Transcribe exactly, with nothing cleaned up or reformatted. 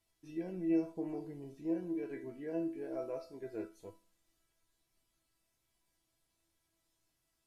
Wir homogenisieren, wir regulieren, wir erlassen Gesetze.